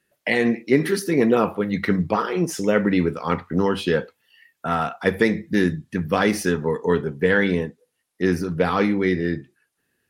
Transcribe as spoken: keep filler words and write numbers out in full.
And interesting enough, when you combine celebrity with entrepreneurship, uh, I think the divisive or, or the variant is evaluated